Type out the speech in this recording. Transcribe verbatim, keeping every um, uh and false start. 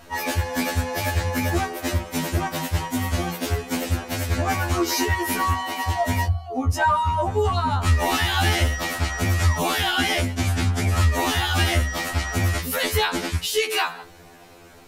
utawaua. Oya we, oya we, oya we, feta, shika.